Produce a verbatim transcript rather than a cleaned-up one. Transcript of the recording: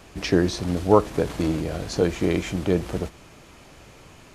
And the work that the uh, association did for the